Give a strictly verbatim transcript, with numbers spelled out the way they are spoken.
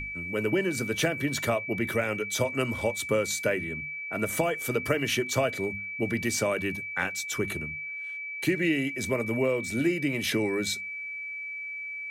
when the winners of the Champions Cup will be crowned at Tottenham Hotspur Stadium, and the fight for the Premiership title will be decided at Twickenham. Q B E is one of the world's leading insurers